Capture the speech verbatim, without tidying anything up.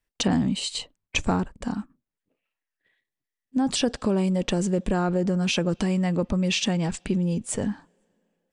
Część czwarta. Nadszedł kolejny czas wyprawy do naszego tajnego pomieszczenia w piwnicy.